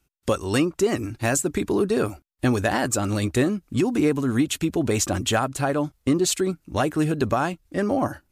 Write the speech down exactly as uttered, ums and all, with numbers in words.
But LinkedIn has the people who do. And with ads on LinkedIn, you'll be able to reach people based on job title, industry, likelihood to buy, and more.